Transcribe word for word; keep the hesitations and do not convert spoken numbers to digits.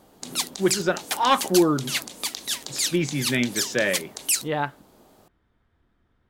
which is an awkward species name to say. Yeah.